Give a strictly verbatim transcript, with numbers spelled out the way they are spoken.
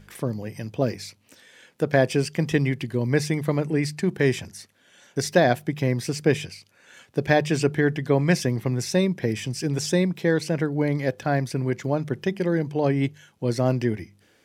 firmly in place. The patches continued to go missing from at least two patients. The staff became suspicious. The patches appeared to go missing from the same patients in the same care center wing at times in which one particular employee was on duty.